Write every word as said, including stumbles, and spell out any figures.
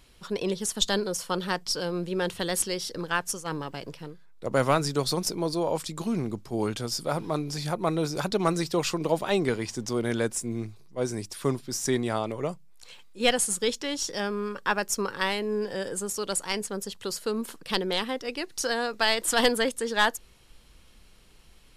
ein ähnliches Verständnis von hat, wie man verlässlich im Rat zusammenarbeiten kann. Dabei waren Sie doch sonst immer so auf die Grünen gepolt. Das hat man sich, hat man, hatte man sich doch schon drauf eingerichtet, so in den letzten, weiß ich nicht, fünf bis zehn Jahren, oder? Ja, das ist richtig. Ähm, aber zum einen äh, ist es so, dass einundzwanzig plus fünf keine Mehrheit ergibt äh, bei zweiundsechzig Rats.